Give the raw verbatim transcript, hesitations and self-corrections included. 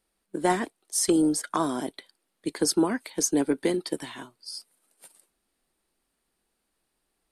That seems odd, because Mark has never been to the house.